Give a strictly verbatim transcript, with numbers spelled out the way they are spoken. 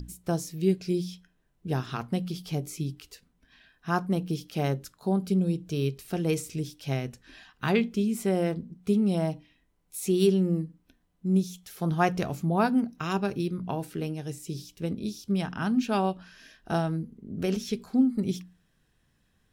dass wirklich ja, Hartnäckigkeit siegt. Hartnäckigkeit, Kontinuität, Verlässlichkeit, all diese Dinge zählen nicht von heute auf morgen, aber eben auf längere Sicht. Wenn ich mir anschaue, ähm, welche Kunden ich